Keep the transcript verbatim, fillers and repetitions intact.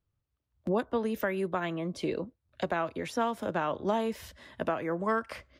What belief are you buying into about yourself, about life, about your work?